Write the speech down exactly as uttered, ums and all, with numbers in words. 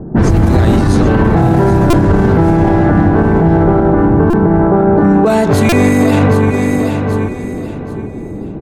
Où vas-tu?